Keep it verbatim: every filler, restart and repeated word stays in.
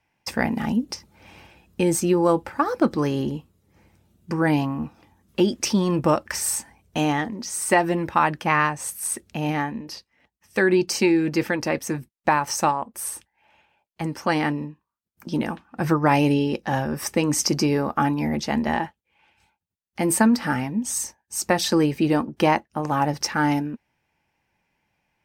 for a night is you will probably bring eighteen books and seven podcasts and thirty-two different types of bath salts and plan, you know, a variety of things to do on your agenda. And sometimes, especially if you don't get a lot of time